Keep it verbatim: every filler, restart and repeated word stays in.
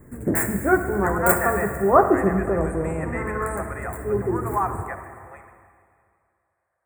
Sure, from my way, I just blew up his name. Maybe there was somebody else, but there weren't a lot of skeptics.